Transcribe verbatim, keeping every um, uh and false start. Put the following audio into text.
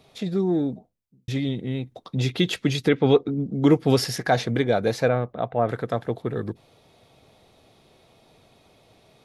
Do, de, de que tipo de trepa vo- grupo você se encaixa? Obrigado, essa era a palavra que eu tava procurando.